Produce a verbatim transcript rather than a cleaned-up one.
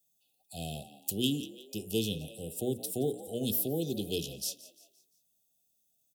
Uh, three division, or four, four, only four of the divisions